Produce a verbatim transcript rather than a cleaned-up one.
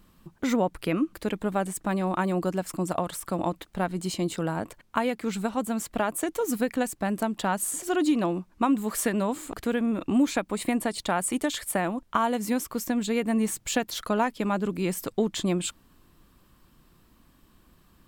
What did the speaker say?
żłobkiem, który prowadzę z panią Anią Godlewską-Zaorską od prawie dziesięciu lat. A jak już wychodzę z pracy, to zwykle spędzam czas z rodziną. Mam dwóch synów, którym muszę poświęcać czas i też chcę, ale w związku z tym, że jeden jest przedszkolakiem, a drugi jest uczniem